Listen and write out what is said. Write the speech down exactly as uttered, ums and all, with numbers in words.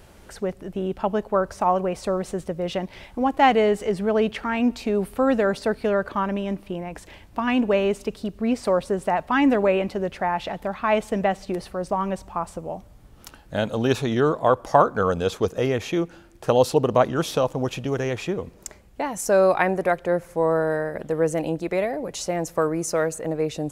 with the Public Works Solid Waste Services Division. And what that is, is really trying to further circular economy in Phoenix, find ways to keep resources that find their way into the trash at their highest and best use for as long as possible. And Elisa, you're our partner in this with A S U. Tell us a little bit about yourself and what you do at A S U. Yeah, so I'm the director for the Resin Incubator, which stands for Resource Innovation